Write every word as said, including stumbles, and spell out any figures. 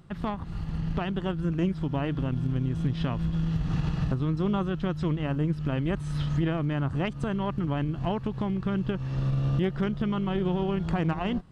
Einfach beim Bremsen links vorbei bremsen, wenn ihr es nicht schafft. Also in so einer Situation eher links bleiben. Jetzt wieder mehr nach rechts einordnen, weil ein Auto kommen könnte. Hier könnte man mal überholen, keine Ein